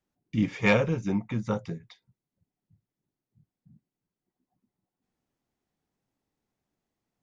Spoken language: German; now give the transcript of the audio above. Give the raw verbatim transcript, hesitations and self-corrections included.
Die Pferde sind gesattelt.